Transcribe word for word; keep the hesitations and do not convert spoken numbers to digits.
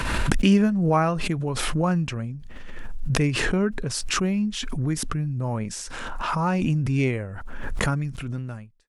But even while he was wondering, they heard a strange whispering noise high in the air, coming through the night.